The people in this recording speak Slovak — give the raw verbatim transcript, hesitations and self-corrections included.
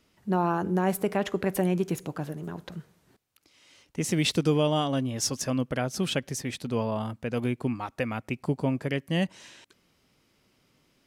No a na es té káčku predsa nejdete s pokazeným autom. Ty si vyštudovala, ale nie sociálnu prácu, však ty si vyštudovala pedagogiku, matematiku konkrétne.